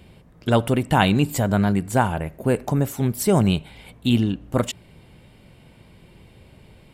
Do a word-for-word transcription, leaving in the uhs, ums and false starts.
l'autorità inizia ad analizzare que- come funzioni il processo